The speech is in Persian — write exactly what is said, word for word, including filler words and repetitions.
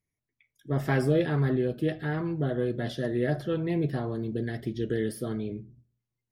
و فضای عملیاتی امن برای بشریت را نمیتوانیم به نتیجه برسانیم.